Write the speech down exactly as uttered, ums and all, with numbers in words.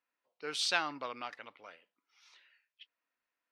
There's sound, but I'm not going to play it.